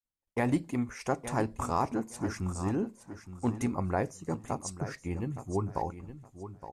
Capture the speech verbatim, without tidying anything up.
Er liegt im Stadtteil Pradl zwischen Sill und den am Leipziger Platz bestehenden Wohnbauten.